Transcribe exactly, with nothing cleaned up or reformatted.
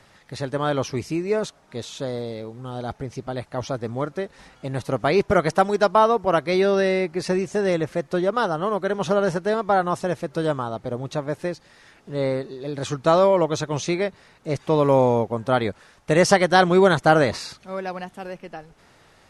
que es el tema de los suicidios, que es eh, una de las principales causas de muerte en nuestro país, pero que está muy tapado por aquello de que se dice del efecto llamada, ¿no? No queremos hablar de ese tema para no hacer efecto llamada, pero muchas veces eh, el resultado, lo que se consigue, es todo lo contrario. Teresa, ¿qué tal? Muy buenas tardes. Hola, buenas tardes, ¿qué tal?